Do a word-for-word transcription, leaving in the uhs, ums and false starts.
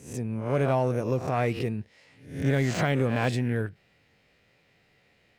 and what did all of it look like? And, you know, you're trying to imagine your